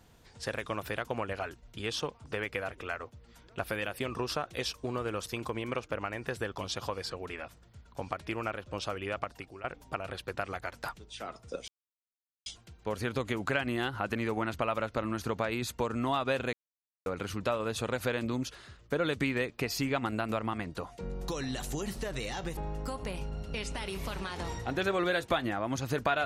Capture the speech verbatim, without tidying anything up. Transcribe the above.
se reconocerá como legal, y eso debe quedar claro. La Federación Rusa es uno de los cinco miembros permanentes del Consejo de Seguridad. Compartir una responsabilidad particular para respetar la Carta. Por cierto que Ucrania ha tenido buenas palabras para nuestro país por no haber reconocido el resultado de esos referéndums, pero le pide que siga mandando armamento. Con la fuerza de A B C. COPE. Estar informado. Antes de volver a España, vamos a hacer parada